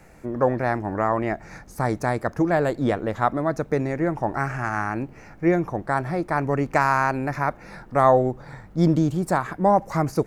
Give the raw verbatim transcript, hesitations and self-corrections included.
โรงแรมของเราเนี่ยใส่ใจกับทุกรายละเอียดเลยครับไม่ว่าจะเป็นในเรื่องของอาหารเรื่องของการให้การบริการนะครับเรายินดีที่จะมอบความสุข